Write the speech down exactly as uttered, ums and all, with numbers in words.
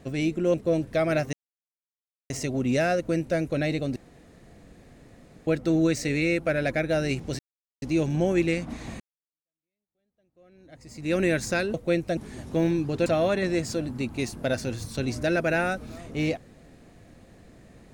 Los vehículos con cámaras de seguridad cuentan con aire acondicionado, puertos U S B para la carga de dispositivos móviles, accesibilidad universal, cuentan con botones de, sol, de que es para solicitar la parada. Eh,